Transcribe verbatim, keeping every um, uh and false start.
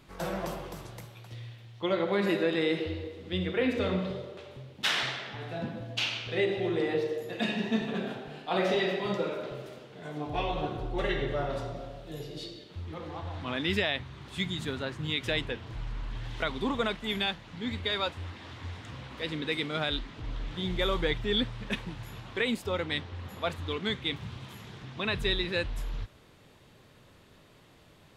kuule, aga poisid, oli vinge brainstorm. Red Bulli eest. Aleksei sponsor. Ma palun, et korgi pärast ja siis jorma. Ma olen ise sügise osas nii excited. Praegu turg on aktiivne, müügid käivad. Käisime, tegime ühel vingel objektil brainstormi. Varsti tuleb müüki. Mõned sellised